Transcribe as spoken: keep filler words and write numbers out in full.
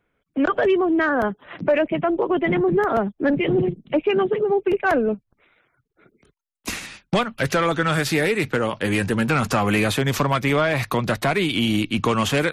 No pedimos nada, pero es que tampoco tenemos nada, ¿me entiendes? Es que no sé cómo explicarlo. Bueno, esto era lo que nos decía Iris, pero evidentemente nuestra obligación informativa es contactar y, y, y conocer